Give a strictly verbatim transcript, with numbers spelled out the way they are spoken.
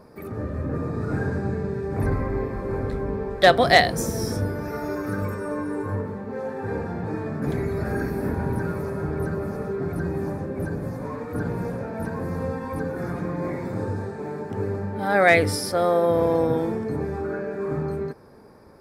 Double S. Alright, so